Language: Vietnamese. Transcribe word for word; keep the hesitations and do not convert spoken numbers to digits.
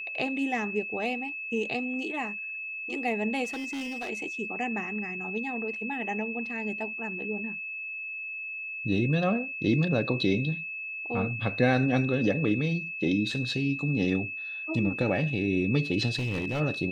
em đi làm việc của em ấy thì em nghĩ là những cái vấn đề sân si như vậy sẽ chỉ có đàn bà con gái nói với nhau thôi, thế mà đàn ông con trai người ta cũng làm vậy luôn hả? Vậy mới nói, vậy mới là câu chuyện chứ. À, Ồ. thật ra anh anh có vẫn bị mấy chị sân si cũng nhiều, nhưng mà cơ bản thì mấy chị sân si thì đó là chuyện